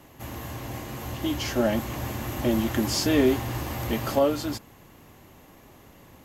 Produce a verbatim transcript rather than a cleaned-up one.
heat shrink, and you can see it closes